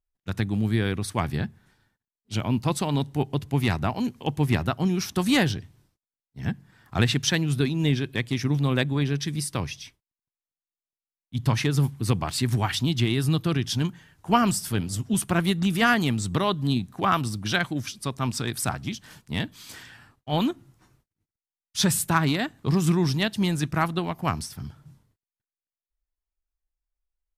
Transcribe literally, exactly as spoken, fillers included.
Dlatego mówię o Jarosławie, że on to, co on odpo- odpowiada, on opowiada, on już w to wierzy, nie? Ale się przeniósł do innej, jakiejś równoległej rzeczywistości. I to się, zobaczcie, właśnie dzieje z notorycznym kłamstwem, z usprawiedliwianiem zbrodni, kłamstw, grzechów, co tam sobie wsadzisz, nie? On przestaje rozróżniać między prawdą a kłamstwem.